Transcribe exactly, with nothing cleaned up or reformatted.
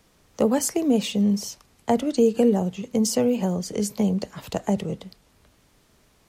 The Wesley Mission's Edward Eager Lodge in Surry Hills is named after Edward.